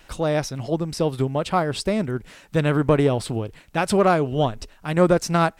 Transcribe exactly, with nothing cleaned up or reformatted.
class and hold themselves to a much higher standard than everybody else would. That's what I want. I know that's not